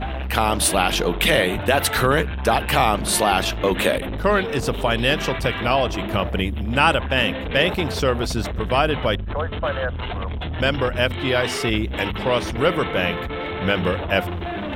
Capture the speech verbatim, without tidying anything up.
com slash okay. That's current.com slash okay. Current is a financial technology company, not a bank. Banking services provided by Choice Financial Group, member F D I C, and Cross River Bank, member F D I C.